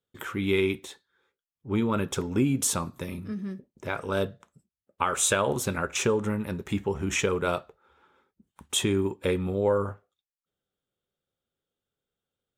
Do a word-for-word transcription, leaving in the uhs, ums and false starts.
create, we wanted to lead something mm-hmm. that led ourselves and our children and the people who showed up to a more